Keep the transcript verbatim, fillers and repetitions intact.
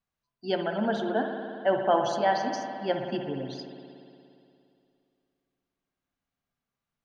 I en menor mesura, eufausiacis i amfípodes.